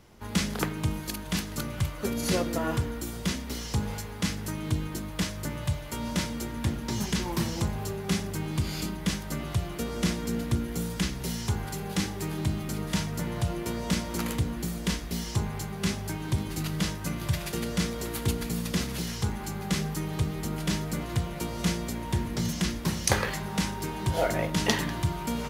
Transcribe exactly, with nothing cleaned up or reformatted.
Put some uh, all right.